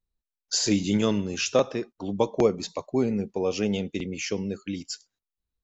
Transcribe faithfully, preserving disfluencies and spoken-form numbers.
Соединенные Штаты глубоко обеспокоены положением перемещенных лиц.